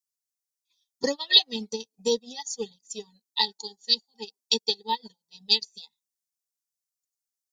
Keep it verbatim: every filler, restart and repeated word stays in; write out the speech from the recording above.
Probablemente debía su elección al consejo de Etelvaldo de Mercia.